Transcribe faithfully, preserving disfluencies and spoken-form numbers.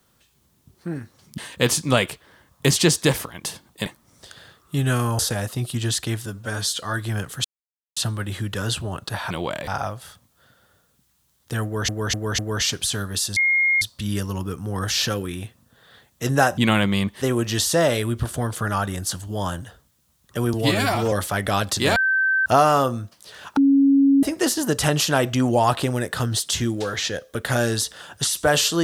Hmm. It's like, it's just different. You know, I think you just gave the best argument for somebody who does want to have, way. have their worship, worship, worship services be a little bit more showy. In that, you know what I mean? They would just say, we perform for an audience of one, and we want yeah. to glorify God today. Yeah. Um, I think this is the tension I do walk in when it comes to worship, because especially